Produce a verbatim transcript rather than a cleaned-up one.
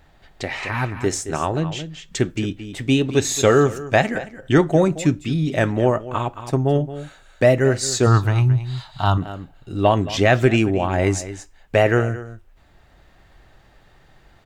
to have this knowledge, to be to be able to serve better. You're going to be a more optimal, better serving, um, longevity-wise, better